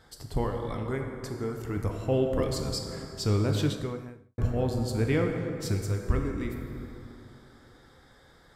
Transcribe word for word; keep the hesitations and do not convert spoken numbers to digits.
tutorial. I'm going to go through the whole process, so let's just go ahead and pause this video since I brilliantly